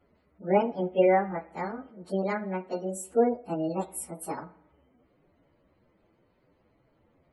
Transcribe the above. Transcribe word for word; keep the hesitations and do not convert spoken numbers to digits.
Grand Imperial Hotel, Geylang Methodist School and Lex Hotel.